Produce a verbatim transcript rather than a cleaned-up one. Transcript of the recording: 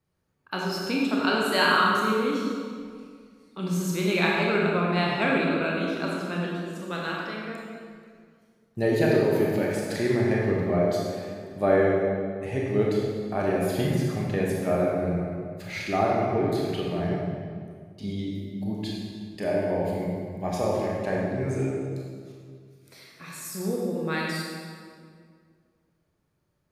Also, es klingt schon alles sehr armselig und es ist weniger Hagrid, aber mehr Harry, oder nicht? Also, ich meine, wenn ich jetzt drüber nachdenke. Ja, ich hatte auf jeden Fall extreme Hagrid-Vibes, weil Hagrid, alias Fix, kommt ja jetzt gerade in eine verschlagene Holzhütte rein, die gut, der einfach auf dem Wasser auf einer kleinen Insel. Ach so, meinst